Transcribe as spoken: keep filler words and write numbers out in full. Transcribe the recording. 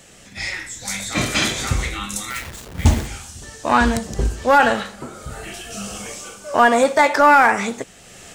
Wanna, wanna, wanna hit that car. Hit the